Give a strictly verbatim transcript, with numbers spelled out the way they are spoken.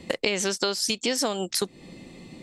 Esos dos sitios son